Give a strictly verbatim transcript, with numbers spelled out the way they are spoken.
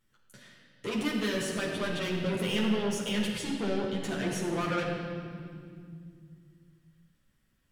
They did this by plunging both animals and people into icy water.